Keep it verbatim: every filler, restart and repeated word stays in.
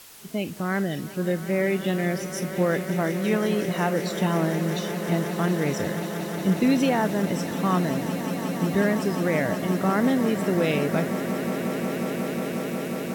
We thank Garmin for their very generous support of our yearly Habits Challenge and fundraiser. Enthusiasm is common, endurance is rare, and Garmin leads the way by